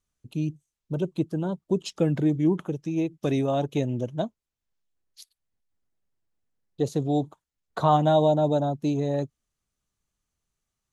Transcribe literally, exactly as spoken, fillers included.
कि मतलब कितना कुछ कंट्रीब्यूट करती है एक परिवार के अंदर ना। जैसे वो खाना वाना बनाती है,